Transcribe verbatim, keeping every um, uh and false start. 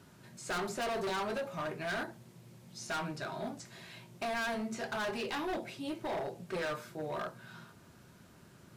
Some settle down with a partner, some don't. And uh, the owl people, therefore,